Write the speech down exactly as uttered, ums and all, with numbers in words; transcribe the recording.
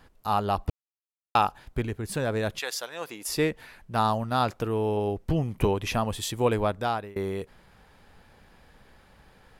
alla per le persone di avere accesso alle notizie. Da un altro punto, diciamo, se si vuole guardare